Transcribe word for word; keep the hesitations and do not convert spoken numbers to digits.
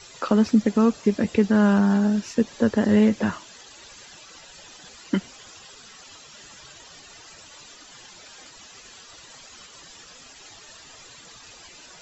خلاص انت جاوبت، يبقى كده ستة تلاتة.